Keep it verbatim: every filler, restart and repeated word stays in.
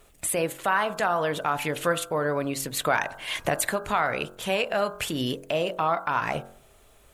Save five dollars off your first order when you subscribe. That's Kopari, K O P A R I,